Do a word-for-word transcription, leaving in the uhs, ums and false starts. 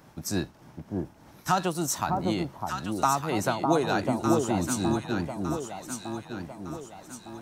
不治，不治，它就是产业，搭配上未来预估数字。